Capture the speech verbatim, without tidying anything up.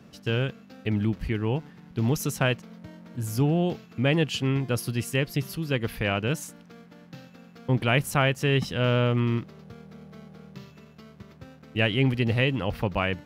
im Loop Hero. Du musst es halt so managen, dass du dich selbst nicht zu sehr gefährdest und gleichzeitig ähm, ja irgendwie den Helden auch vorbei